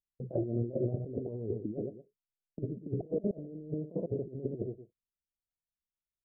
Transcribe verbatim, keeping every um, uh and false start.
Alguien no se lo puede decir. Y creo que también eso requiere de